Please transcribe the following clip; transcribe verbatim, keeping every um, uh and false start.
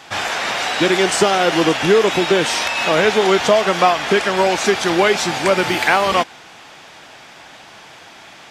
Getting inside with a beautiful dish. Oh, here's what we're talking about in pick and roll situations, whether it be Allen or